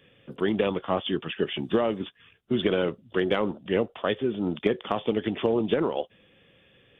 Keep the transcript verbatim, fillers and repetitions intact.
bring down the cost of your prescription drugs, who's going to bring down, you know, prices and get costs under control in general.